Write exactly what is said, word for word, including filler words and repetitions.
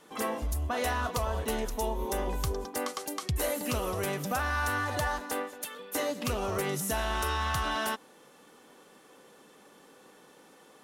Fire body for take glory, Father, take glory, Son.